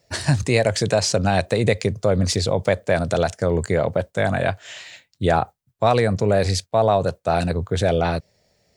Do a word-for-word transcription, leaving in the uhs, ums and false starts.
tiedoksi tässä näin, että itsekin toimin siis opettajana tällä hetkellä lukio-opettajana ja, ja paljon tulee siis palautetta aina, kun kysellään,